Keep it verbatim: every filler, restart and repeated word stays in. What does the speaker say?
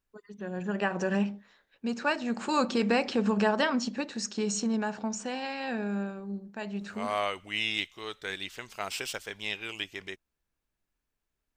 Ouais, je, je regarderai. Mais toi, du coup, au Québec, vous regardez un petit peu tout ce qui est cinéma français euh, ou pas du tout? Ah oui, écoute, euh, les films français, ça fait bien rire les Québécois.